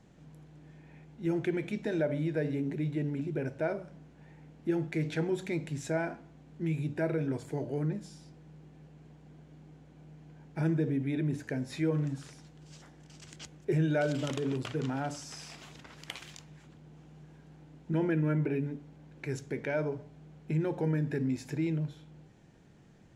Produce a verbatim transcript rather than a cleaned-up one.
Y aunque me quiten la vida y engrillen mi libertad, y aunque chamusquen quizá mi guitarra en los fogones, han de vivir mis canciones en el alma de los demás. No me nombren que es pecado y no comenten mis trinos.